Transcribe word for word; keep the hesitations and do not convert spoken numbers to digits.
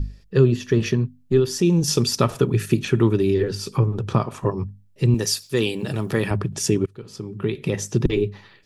illustration. You'll have seen some stuff that we've featured over the years on the platform in this vein, and I'm very happy to say we've got some great guests today